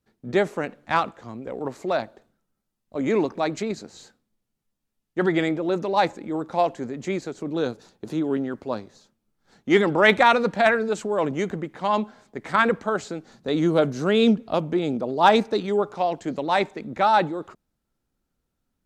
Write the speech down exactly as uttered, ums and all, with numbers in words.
different outcome that will reflect, oh, you look like Jesus. You're beginning to live the life that you were called to, that Jesus would live if He were in your place. You can break out of the pattern of this world and you can become the kind of person that you have dreamed of being, the life that you were called to, the life that God, your